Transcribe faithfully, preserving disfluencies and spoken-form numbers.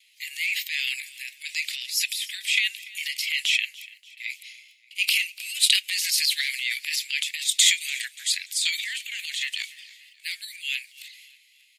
And they found that what they call subscription inattention, okay, it can boost a business's revenue as much as two hundred percent. So here's what I want you to do. Number one,